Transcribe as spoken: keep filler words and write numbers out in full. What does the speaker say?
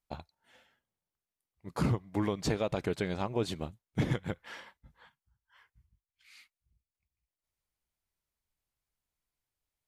아, 그럼 물론 제가 다 결정해서 한 거지만.